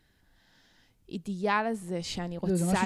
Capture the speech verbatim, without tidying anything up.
האידיאל הזה שאני רוצה